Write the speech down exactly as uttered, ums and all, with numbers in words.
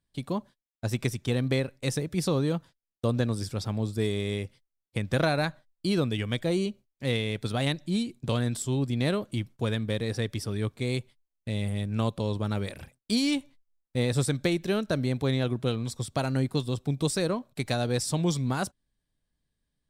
México. Así que si quieren ver ese episodio donde nos disfrazamos de gente rara y donde yo me caí, eh, pues vayan y donen su dinero y pueden ver ese episodio que eh, no todos van a ver. Y eh, eso es en Patreon. También pueden ir al grupo de Alumnos Paranoicos dos punto cero, que cada vez somos más.